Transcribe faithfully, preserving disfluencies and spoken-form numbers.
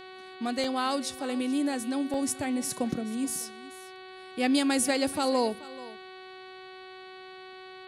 Mandei um áudio, falei, meninas, não vou estar nesse compromisso. E a minha mais velha falou,